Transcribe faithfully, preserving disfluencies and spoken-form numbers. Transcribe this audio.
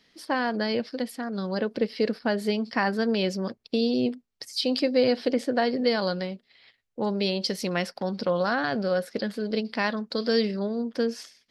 Cansada. Aí eu falei assim, ah, não, agora eu prefiro fazer em casa mesmo. E tinha que ver a felicidade dela, né? O ambiente assim mais controlado, as crianças brincaram todas juntas.